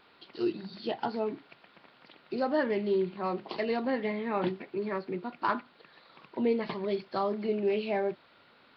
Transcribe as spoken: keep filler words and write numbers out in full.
ja, alltså jag behövde en ny ha, eller jag behövde ha en förpackning här hos min pappa. Och mina favoriter, Gunny, Harry